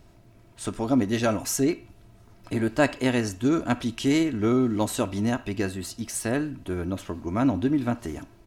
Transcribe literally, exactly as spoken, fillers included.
Ce programme est déjà lancé et le T A C R S deux impliquait le lanceur binaire Pegasus X L de Northrop Grumman en deux mille vingt et un.